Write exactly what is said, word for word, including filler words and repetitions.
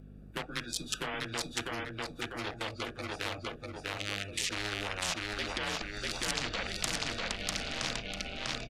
Don't forget to subscribe, subscribe, subscribe, subscribe, thumbs up, thumbs up, thumbs up, thumbs up, thumbs up, thumbs up, thumbs up, thumbs up, thumbs up, thumbs up, thumbs up, thumbs up, thumbs up, thumbs up,